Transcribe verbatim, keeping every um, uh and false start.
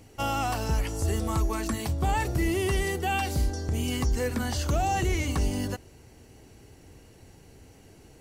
Sem mágoas nem partidas, minha eterna escolhida.